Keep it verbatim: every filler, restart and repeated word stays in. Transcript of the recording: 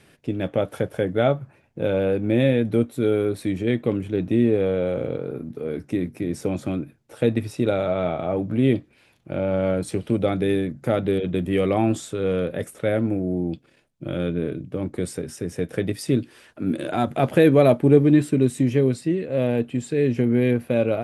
qui n'est pas très, très grave. Euh, mais d'autres euh, sujets, comme je l'ai dit, euh, euh, qui, qui sont, sont très difficiles à, à oublier, euh, surtout dans des cas de, de violence euh, extrême ou euh, donc c'est c'est- c'est très difficile. Mais ap- Après, voilà, pour revenir sur le sujet aussi, euh, tu sais, je vais faire